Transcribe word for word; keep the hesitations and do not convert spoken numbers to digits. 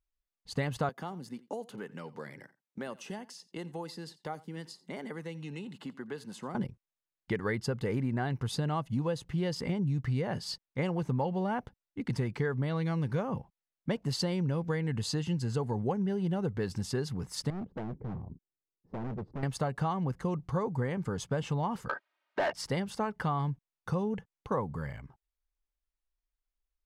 Stamps dot com is the ultimate no-brainer. Mail checks, invoices, documents, and everything you need to keep your business running. Get rates up to eighty-nine percent off U S P S and U P S. And with the mobile app, you can take care of mailing on the go. Make the same no-brainer decisions as over one million other businesses with Stamps dot com. Sign up at Stamps dot com with code PROGRAM for a special offer. That's Stamps dot com, code PROGRAM.